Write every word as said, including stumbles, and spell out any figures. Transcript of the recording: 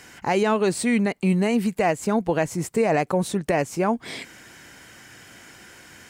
ayant reçu une, une invitation pour assister à la consultation